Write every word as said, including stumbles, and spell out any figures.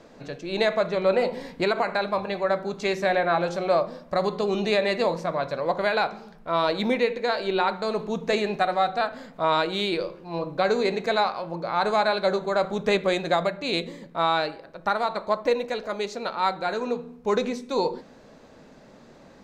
ఈ నేపథ్యంలోనే ఇళ్ల పట్టాల పంపిణీ కూడా పూర్తి చేసేయాలనే ఆలోచనలో ప్రభుత్వం ఉంది అనేది ఒక సమాచారం. ఒకవేళ ఇమీడియట్గా ఈ లాక్డౌన్ పూర్తయిన తర్వాత ఈ గడువు ఎన్నికల ఆరు వారాల గడువు కూడా పూర్తయిపోయింది కాబట్టి తర్వాత కొత్త ఎన్నికల కమిషన్ ఆ గడువును పొడిగిస్తూ